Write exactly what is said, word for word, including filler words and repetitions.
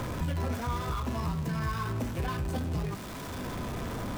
จะทำหน้าปากหน้ารักฉันต้อง